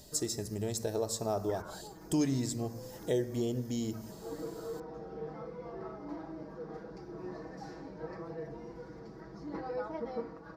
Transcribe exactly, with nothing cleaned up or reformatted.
seiscentos milhões está relacionado a turismo, Airbnb,